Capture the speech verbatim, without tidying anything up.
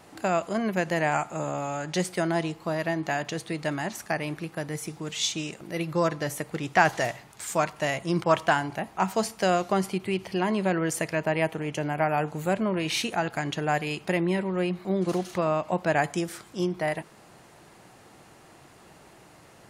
că în vederea uh, gestionării coerente a acestui demers, care implică desigur și rigori de securitate foarte importante, a fost uh, constituit la nivelul Secretariatului General al Guvernului și al Cancelariei Premierului un grup uh, operativ inter